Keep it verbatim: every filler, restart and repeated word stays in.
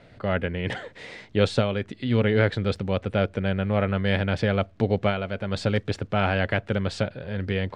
Gardeniin, jossa olit juuri yhdeksäntoista vuotta täyttäneenä nuorena miehenä siellä puku päällä vetämässä lippistä päähän ja kättelemässä N B A:n